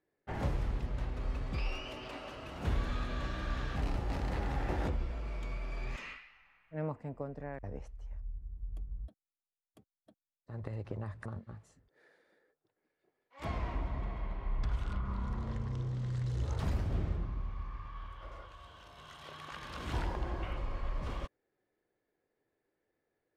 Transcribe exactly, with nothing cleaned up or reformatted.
Tenemos que encontrar a la bestia antes de que nazcan más.